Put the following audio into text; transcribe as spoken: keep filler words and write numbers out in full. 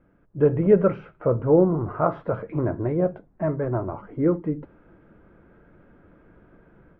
De dieders ferdwûnen hastich yn it neat en binne noch hieltyd